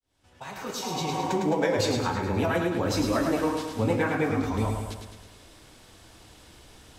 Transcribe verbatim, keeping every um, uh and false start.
我还特庆幸中国没有信用卡这个东西，要不然以我的性格，而且那时候我那边还没有什么朋友。